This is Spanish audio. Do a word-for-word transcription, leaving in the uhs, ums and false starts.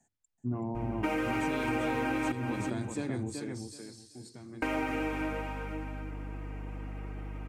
No, no se les da la misma importancia que vocês justamente.